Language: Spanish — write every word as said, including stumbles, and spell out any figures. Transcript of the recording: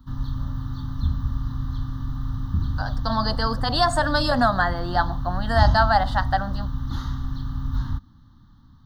Como que te gustaría ser medio nómade, digamos, como ir de acá para allá, estar un tiempo